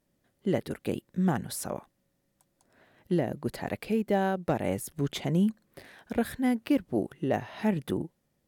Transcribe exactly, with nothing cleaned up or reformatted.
لە دوورگەی مانوسەوە. لە گوتارەکەیدا بەڕێز بووچەنی ڕخنە گر بوو لە هەردوو